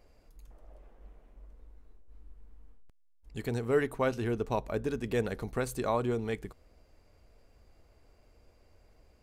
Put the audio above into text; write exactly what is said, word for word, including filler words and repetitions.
You can very quietly hear the pop. I did it again. I compressed the audio and make the...